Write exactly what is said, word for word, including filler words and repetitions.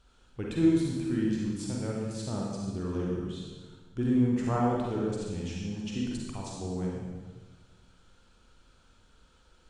By twos and threes he would send out his sons to their labors, bidding them travel to their destination in the cheapest possible way.